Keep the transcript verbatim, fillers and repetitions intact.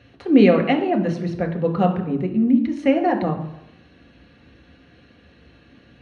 to me or any of this respectable company that you need to say that of.